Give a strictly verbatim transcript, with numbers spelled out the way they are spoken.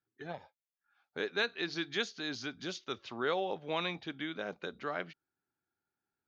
Yeah. That is it. Just is it just the thrill of wanting to do that that drives you?